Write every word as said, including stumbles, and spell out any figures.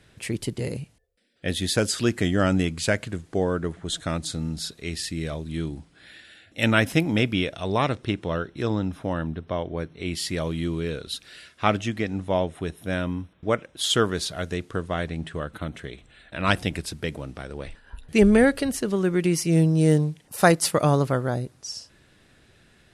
today. As you said, Salika, you're on the executive board of Wisconsin's A C L U. And I think maybe a lot of people are ill-informed about what A C L U is. How did you get involved with them? What service are they providing to our country? And I think it's a big one, by the way. The American Civil Liberties Union fights for all of our rights.